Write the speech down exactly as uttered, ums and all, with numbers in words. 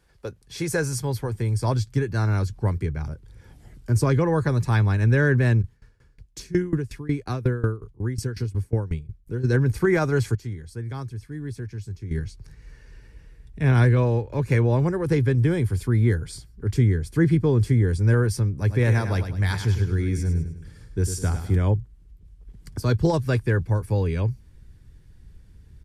But she says it's the most important thing, so I'll just get it done, and I was grumpy about it. And so I go to work on the timeline, and there had been two to three other researchers before me. There, there had been three others for two years. They'd gone through three researchers in two years. And I go, okay, well, I wonder what they've been doing for three years or two years. Three people in two years. And there was some, like, like they had, had like, like master's, master's degrees and, and this, this stuff, stuff, you know? So I pull up, like, their portfolio.